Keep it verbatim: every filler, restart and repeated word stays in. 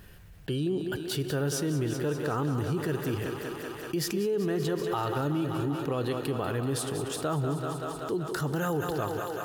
Team अच्छी तरह से मिलकर काम नहीं करती है, इसलिए मैं जब आगामी ग्रुप प्रोजेक्ट के बारे में सोचता हूँ तो घबरा उठता हूँ।